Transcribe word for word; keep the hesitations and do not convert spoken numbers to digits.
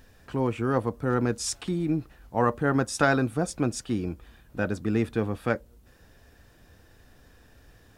closure of a pyramid scheme or a pyramid-style investment scheme that is believed to have affected